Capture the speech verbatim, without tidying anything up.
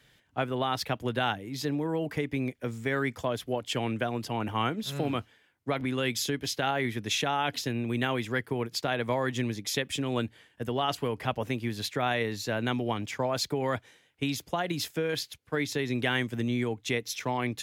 over the last couple of days, and we're all keeping a very close watch on Valentine Holmes, mm. former rugby league superstar. He was with the Sharks, and we know his record at State of Origin was exceptional. And at the last World Cup, I think he was Australia's uh, number one try scorer. He's played his first preseason game for the New York Jets, trying